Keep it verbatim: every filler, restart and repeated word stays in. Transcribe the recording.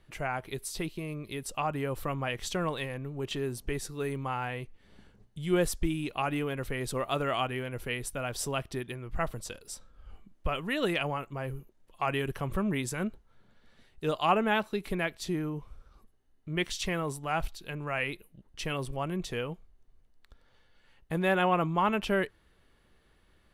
track, it's taking its audio from my external in, which is basically my U S B audio interface or other audio interface that I've selected in the preferences. But really, I want my audio to come from Reason. It'll automatically connect to mix channels left and right, channels one and two. And then I want to monitor